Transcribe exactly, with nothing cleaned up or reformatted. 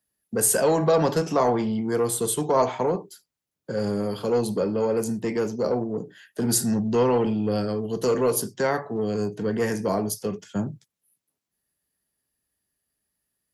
بس اول بقى ما تطلع وي- ويرصصوكوا على الحارات، آه خلاص بقى اللي هو لازم تجهز بقى وتلبس النضارة وال- وغطاء الرأس بتاعك وتبقى جاهز بقى على الستارت، فاهم؟